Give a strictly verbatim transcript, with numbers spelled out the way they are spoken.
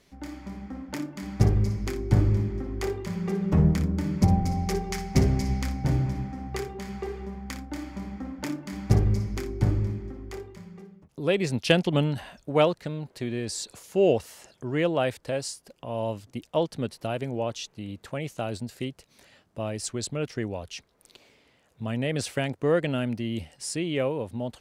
Ladies and gentlemen, welcome to this fourth real-life test of the ultimate diving watch, the twenty thousand feet by Swiss Military Watch. My name is Frank Berg and I'm the C E O of Montre